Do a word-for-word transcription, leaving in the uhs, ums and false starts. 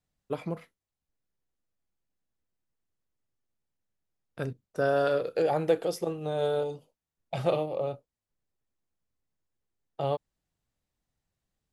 الأحمر. أنت عندك أصلا اه اه اه